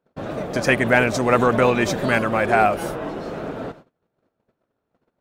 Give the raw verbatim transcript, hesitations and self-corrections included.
to take advantage of whatever abilities your commander might have.